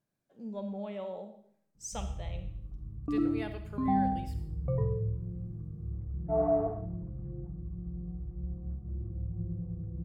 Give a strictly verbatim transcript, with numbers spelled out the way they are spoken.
Lamoille something. Didn't we have a premiere at least?